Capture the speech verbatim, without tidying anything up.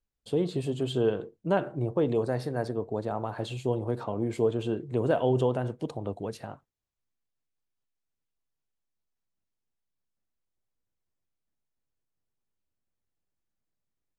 所以其实就是，那你会留在现在这个国家吗？还是说你会考虑说就是留在欧洲，但是不同的国家？